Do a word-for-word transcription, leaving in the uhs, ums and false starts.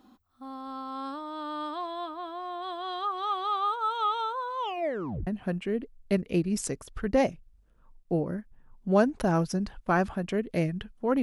nine hundred eighty-six per day, or one thousand five hundred forty